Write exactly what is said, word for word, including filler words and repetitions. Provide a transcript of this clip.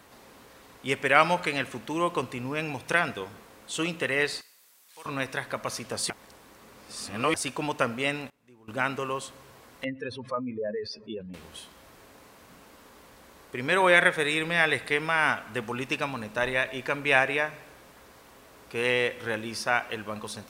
y esperamos que en el futuro continúen mostrando su interés por nuestras capacitaciones, así como también divulgándolos entre sus familiares y amigos. Primero voy a referirme al esquema de política monetaria y cambiaria que realiza el Banco Central.